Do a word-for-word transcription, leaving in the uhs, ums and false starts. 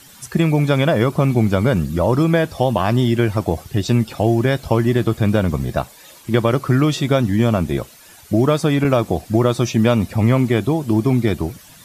스크린 공장이나 에어컨 공장은 여름에 더 많이 일을 하고 대신 겨울에 덜 일해도 된다는 겁니다. 이게 바로 근로시간 유연화인데요. 몰아서 일을 하고 몰아서 쉬면 경영계도 노동계도